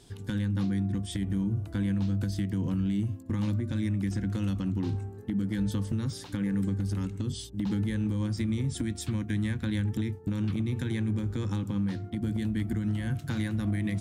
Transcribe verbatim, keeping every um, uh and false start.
Kalian tambahin drop shadow, kalian ubah ke shadow only, kurang lebih kalian geser ke delapan puluh. Di bagian softness kalian ubah ke seratus. Di bagian bawah sini switch modenya kalian klik, non ini kalian ubah ke alpha matte. Di bagian backgroundnya kalian tambahin